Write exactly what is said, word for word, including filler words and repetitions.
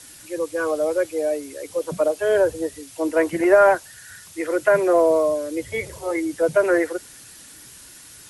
qué es lo que hago. La verdad que hay, hay cosas para hacer, así que con tranquilidad, disfrutando mis hijos y tratando de disfrutar